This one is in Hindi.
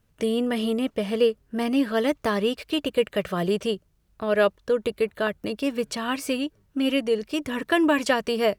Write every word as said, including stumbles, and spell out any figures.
तीन महीने पहले मैंने गलत तारीख की टिकट कटवा ली थी और अब तो टिकट काटने के विचार से ही मेरे दिल की धड़कन बढ़ जाती है।